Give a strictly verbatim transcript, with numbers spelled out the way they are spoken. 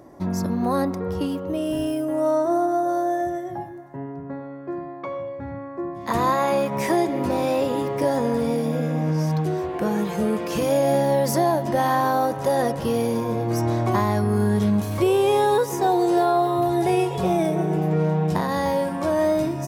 Someone to keep me warm. I could make a list, but who cares about the gifts? I wouldn't feel so lonely if I was